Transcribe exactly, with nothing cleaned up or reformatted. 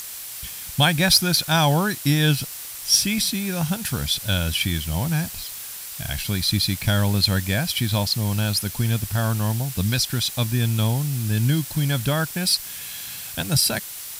My guest this hour is Cece the Huntress, as she is known as. Actually, Cece Carroll is our guest. She's also known as the Queen of the Paranormal, the Mistress of the Unknown, the new Queen of Darkness, and the sec-